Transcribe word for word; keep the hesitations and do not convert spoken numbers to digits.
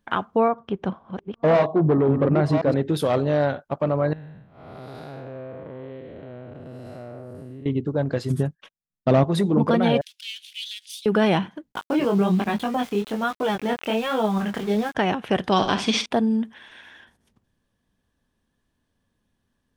Upwork gitu. Oh, aku belum pernah sih kan itu soalnya apa namanya gitu kan Kak Cynthia. Kalau aku sih belum Bukannya pernah ya. Juga ya. Aku juga belum pernah coba sih. Cuma aku lihat-lihat kayaknya lowongan kerjanya kayak virtual assistant.